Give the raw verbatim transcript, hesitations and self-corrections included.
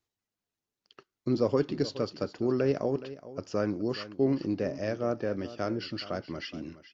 Unser heutiges Tastaturlayout hat seinen Ursprung in der Ära der mechanischen Schreibmaschinen.